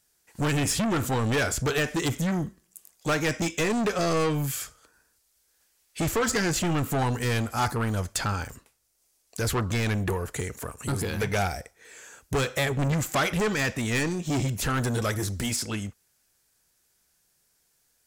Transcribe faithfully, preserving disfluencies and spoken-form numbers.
When his human form, yes. But at the, if you, like at the end of, he first got his human form in Ocarina of Time. That's where Ganondorf came from. He was okay. the guy. But at, when you fight him at the end, he, he turns into like this beastly